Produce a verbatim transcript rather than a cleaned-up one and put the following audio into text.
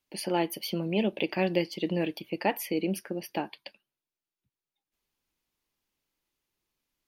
посылается всему миру при каждой очередной ратификации Римского статута.